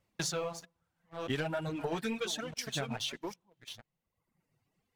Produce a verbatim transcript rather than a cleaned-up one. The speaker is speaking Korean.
그래서 일어나는 모든 것을 주장하시고